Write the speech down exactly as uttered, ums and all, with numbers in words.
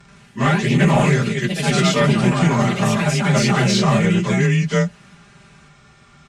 ma anche di memoria, perché è necessario continuare a ripensare le proprie vite